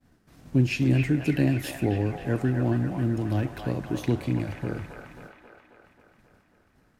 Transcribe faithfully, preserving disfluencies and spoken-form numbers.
When she entered the dance floor, everyone in the nightclub was looking at her.